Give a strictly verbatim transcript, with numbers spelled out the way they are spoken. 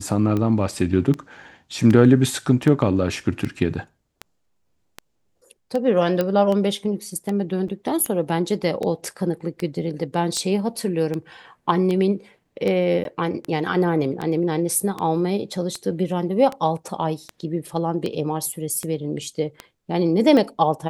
insanlardan bahsediyorduk. Şimdi öyle bir sıkıntı yok Allah'a şükür Türkiye'de. Tabii randevular on beş günlük sisteme döndükten sonra bence de o tıkanıklık giderildi. Ben şeyi hatırlıyorum. Annemin e, an- yani anneannemin, annemin annesine almaya çalıştığı bir randevuya altı ay gibi falan bir M R süresi verilmişti. Yani ne demek altı ay?